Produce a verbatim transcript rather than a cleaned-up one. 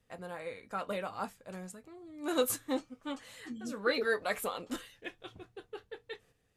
And then I got laid off, and I was like, mm, let's, let's regroup next month.